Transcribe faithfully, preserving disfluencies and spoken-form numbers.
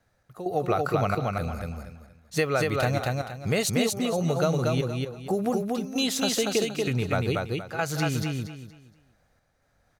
खौ अब्ला खोमाना मोनदोंमोन जेब्ला बिथाङा मेचनि मोगा-मोगि गुबुन टीमनि सासे गेलेगिरिनि बागै गाज्रि